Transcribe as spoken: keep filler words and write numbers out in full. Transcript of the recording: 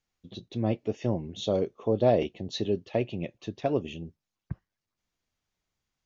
to make the film, so Corday considered taking it to television.